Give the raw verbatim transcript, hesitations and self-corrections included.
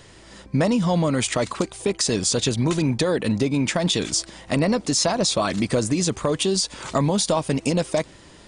Many homeowners try quick fixes such as moving dirt and digging trenches, and end up dissatisfied because these approaches are most often ineffective.